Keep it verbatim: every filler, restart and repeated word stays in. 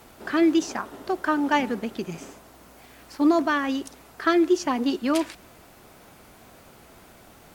管理者と考えるべきです。その場合、管理者に要